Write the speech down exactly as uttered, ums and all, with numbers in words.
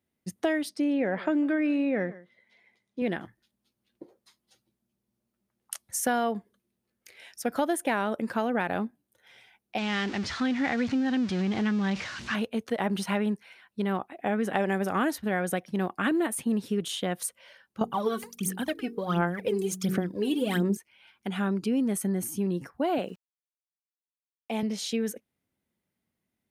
He's thirsty or hungry or, you know. So, so I call this gal in Colorado and I'm telling her everything that I'm doing. And I'm like, I, it, I'm just having, you know, I was, I, when I was honest with her, I was like, you know, I'm not seeing huge shifts, but all of these other people are in these different mediums and how I'm doing this in this unique way. And she was